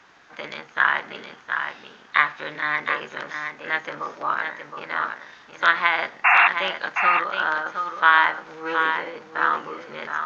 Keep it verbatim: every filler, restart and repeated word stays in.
Nothing inside me, inside me. After nine days of nothing but water, you know. So I had, I think, a total of five really good bowel movements.